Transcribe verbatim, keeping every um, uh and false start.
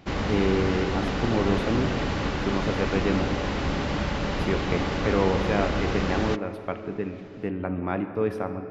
Eh, hace como dos años fuimos a hacer relleno, sí, ok, pero o sea, que teníamos las partes del, del animal y todo, y estábamos